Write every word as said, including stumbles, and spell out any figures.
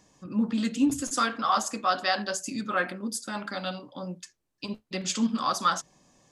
Mobile Dienste sollten ausgebaut werden, dass die überall genutzt werden können und in dem Stundenausmaß,